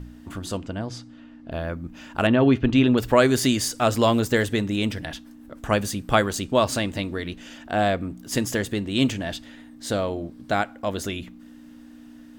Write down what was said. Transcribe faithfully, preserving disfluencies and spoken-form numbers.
from something else. Um, and I know we've been dealing with privacy as long as there's been the internet. Privacy, piracy, well, same thing really, um, since there's been the internet. So that obviously